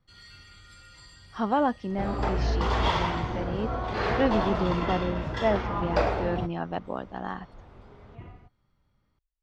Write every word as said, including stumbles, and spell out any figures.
Ha valaki nem frissíti a rendszerét, rövid időn belül fel fogják törni a weboldalát.